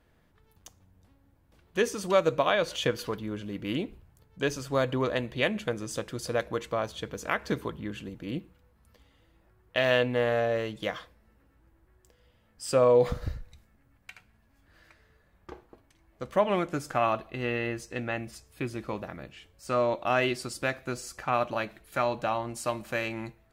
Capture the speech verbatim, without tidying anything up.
This is where the BIOS chips would usually be. This is where dual N P N transistor to select which BIOS chip is active would usually be. And uh, yeah. So the problem with this card is immense physical damage. So I suspect this card like fell down something